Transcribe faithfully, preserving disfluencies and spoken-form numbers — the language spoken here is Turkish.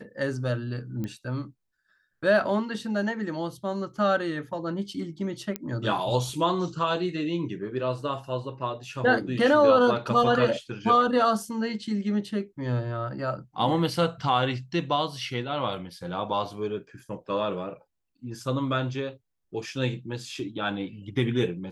ezberlemiştim. Ve onun dışında ne bileyim Osmanlı tarihi falan hiç ilgimi çekmiyordu. Ya Osmanlı tarihi dediğin gibi biraz daha fazla padişah Ya olduğu için genel biraz daha olarak kafa tarih karıştırıcı. tarih aslında hiç ilgimi çekmiyor ya. Ya Ama mesela tarihte bazı şeyler var mesela. Bazı böyle püf noktalar var. İnsanın bence hoşuna gitmesi şey, yani gidebilir.